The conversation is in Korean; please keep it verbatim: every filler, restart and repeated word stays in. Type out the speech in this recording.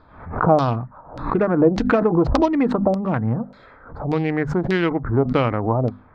그 다음에 렌즈카도 그 사모님이 썼다는 거 아니에요? 사모님이 쓰시려고 빌렸다라고 하는